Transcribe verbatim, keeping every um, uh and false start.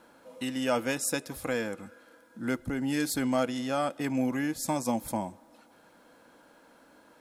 Il y avait sept frères. Le premier se maria et mourut sans enfant.